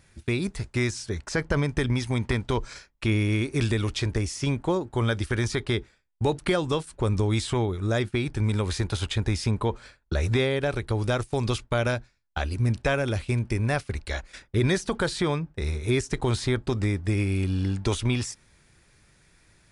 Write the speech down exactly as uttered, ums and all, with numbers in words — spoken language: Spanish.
Fate, que es exactamente el mismo intento que el del ochenta y cinco, con la diferencia que Bob Geldof, cuando hizo Live Aid en mil novecientos ochenta y cinco, la idea era recaudar fondos para alimentar a la gente en África. En esta ocasión, eh, este concierto de, del dos mil